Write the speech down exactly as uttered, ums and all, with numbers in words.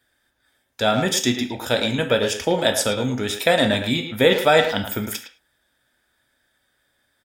Damit steht die Ukraine bei der Stromerzeugung durch Kernenergie weltweit an fünfter